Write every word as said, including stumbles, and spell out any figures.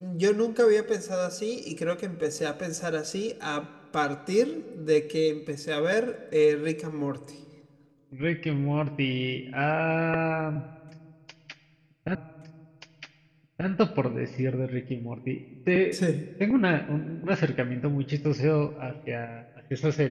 Yo nunca había pensado así y creo que empecé a pensar así a partir de que empecé a ver eh, Rick and Morty. Rick y Morty. Ah, tanto por decir de Rick y Morty. Te, Sí. tengo una- un, un acercamiento muy chistoso hacia, hacia esa serie.